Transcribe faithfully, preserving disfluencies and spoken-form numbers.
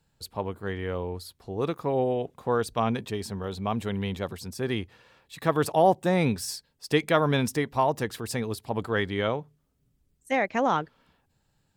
Public Radio's political correspondent, Jason Rosenbaum, joining me in Jefferson City. She covers all things state government and state politics for Saint Louis Public Radio. Sarah Kellogg.